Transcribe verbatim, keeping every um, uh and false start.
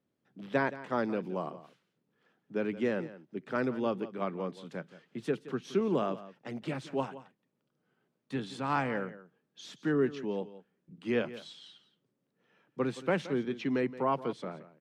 That kind of love. That again, the kind of love that God wants us to have. He says, pursue love, and guess what? Desire spiritual gifts. But especially that you may prophesy.